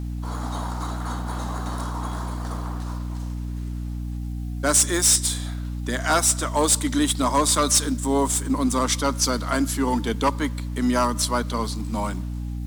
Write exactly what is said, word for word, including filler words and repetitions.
Das ist der erste ausgeglichene Haushaltsentwurf in unserer Stadt seit Einführung der Doppik im Jahre zweitausendneun.